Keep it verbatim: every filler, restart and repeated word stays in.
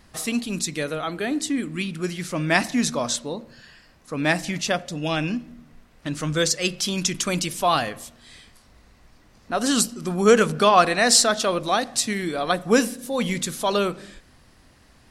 thinking together, I'm going to read with you from Matthew's Gospel, from Matthew chapter one, and from verse eighteen to twenty-five. Now, this is the Word of God, and as such, I would like to, I'd like with for you to follow